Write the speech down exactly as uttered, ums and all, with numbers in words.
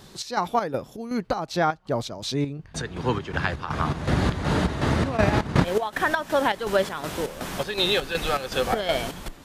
吓坏了，呼吁大家要小心。这你会不会觉得害怕啊？会啊，我看到车牌就不会想要坐了。老师，你已经有认出那个车牌？对。